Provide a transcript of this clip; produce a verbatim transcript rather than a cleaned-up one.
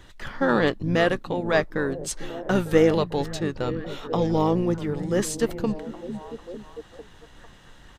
current medical records available to them, along with your list of com-